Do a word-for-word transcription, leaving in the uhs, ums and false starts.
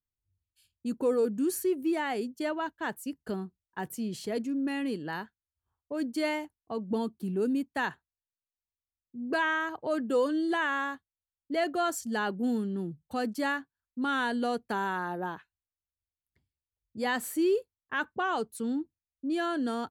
Ìkòròdú sí V I jẹ́ wákàtí kan àti ìṣẹ́jú mẹ́rìnlá, ó jẹ́ ọgbọ̀n kìlómítà. Gba odò ńlá Lagos Lagoon kọjá máa lọ tààrà. Yà sí apá ọ̀tún ní ọ̀nà